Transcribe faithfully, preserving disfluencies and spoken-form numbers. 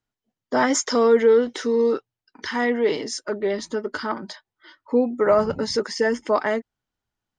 Dice told to Tyrese against the Count, who brought a successful exit.